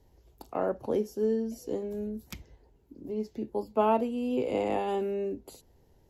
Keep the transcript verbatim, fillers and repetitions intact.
are places in these people's body, and